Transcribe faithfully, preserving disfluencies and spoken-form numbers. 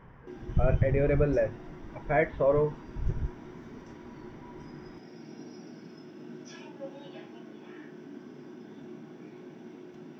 are endurable less. A fat sorrow,